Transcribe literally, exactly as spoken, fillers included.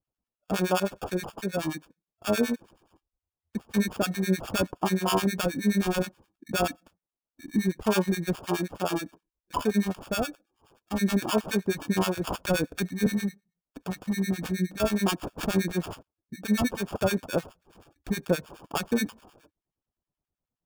Allah Quran. Oh, if somebody said online that you know that you probably just aren't sad, couldn't have said, and then also there's no escape. It really, I can imagine, very much changes the mental state of people. I think